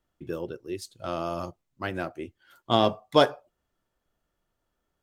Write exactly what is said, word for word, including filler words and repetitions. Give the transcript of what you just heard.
build at least. Uh, might not be. Uh, but